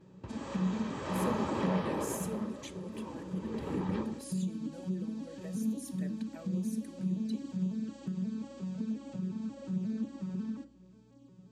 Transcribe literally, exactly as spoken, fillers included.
Philippa has so much more time in a day because she no longer has to spend hours commuting.